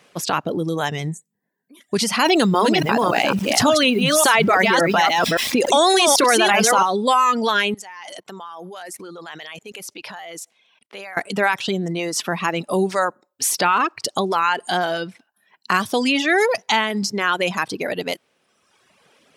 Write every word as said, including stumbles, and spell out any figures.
stop at Lululemon, which is having a moment, by the way. Yeah. Totally sidebar here, but the only store that I saw long lines at at the mall was Lululemon. I think it's because they're they're actually in the news for having overstocked a lot of athleisure, and now they have to get rid of it.